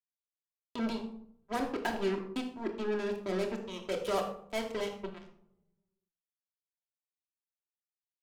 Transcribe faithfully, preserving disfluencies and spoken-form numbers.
Indeed, one could argue this would diminish the legacy that Jobs has left behind.